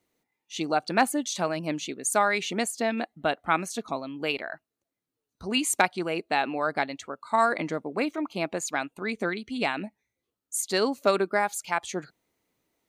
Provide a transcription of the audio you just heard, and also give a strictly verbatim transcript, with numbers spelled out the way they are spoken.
She left a message telling him she was sorry she missed him, but promised to call him later. Police speculate that Moore got into her car and drove away from campus around three thirty p.m. Still photographs captured